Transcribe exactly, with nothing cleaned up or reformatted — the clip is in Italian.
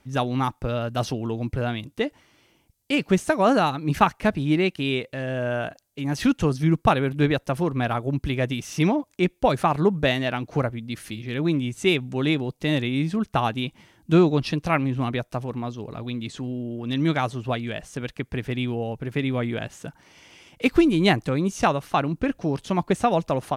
utilizzavo un'app da solo completamente, e questa cosa mi fa capire che eh, innanzitutto sviluppare per due piattaforme era complicatissimo e poi farlo bene era ancora più difficile, quindi se volevo ottenere i risultati dovevo concentrarmi su una piattaforma sola, quindi su, nel mio caso su iOS, perché preferivo, preferivo iOS. E quindi niente, ho iniziato a fare un percorso, ma questa volta l'ho fatto